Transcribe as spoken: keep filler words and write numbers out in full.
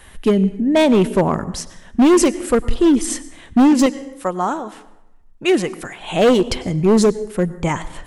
in many forms. Music for peace, music for love, music for hate, and music for death.